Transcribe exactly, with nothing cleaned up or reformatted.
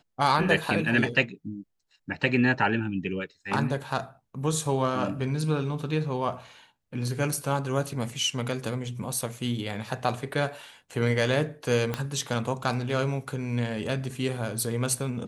اه عندك حق لكن انا الحقيقة. محتاج محتاج ان انا اتعلمها من دلوقتي، فاهمني؟ عندك حق. بص، هو مم. بالنسبة للنقطة ديت، هو الذكاء الاصطناعي دلوقتي ما فيش مجال تمام مش مأثر فيه يعني. حتى على فكرة في مجالات آه، محدش كان يتوقع ان ال إيه آي ممكن آه، يأدي فيها، زي مثلا